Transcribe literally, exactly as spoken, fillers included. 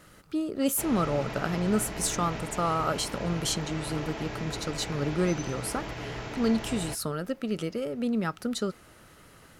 bir resim var orada. Hani nasıl biz şu anda ta işte on beşinci yüzyılda yapılmış çalışmaları görebiliyorsak bundan iki yüz yıl sonra da birileri benim yaptığım çalışmaları